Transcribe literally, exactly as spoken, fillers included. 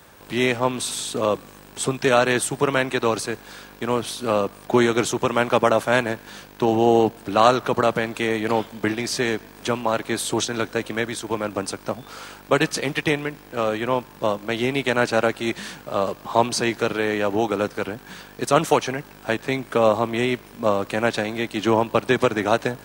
ये हम uh, सुनते आ रहे सुपरमैन के दौर से, यू नो uh, कोई अगर सुपरमैन का बड़ा फैन है तो वो लाल कपड़ा पहन के यू नो बिल्डिंग से जंप मार के सोचने लगता है कि मैं भी सुपरमैन बन सकता हूँ. But it's entertainment, you know मैं ये नहीं कहना चाह रहा कि uh, हम सही कर रहे हैं या वो गलत कर रहे हैं. It's unfortunate. आई थिंक हम यही uh, कहना चाहेंगे कि जो हम पर्दे पर दिखाते हैं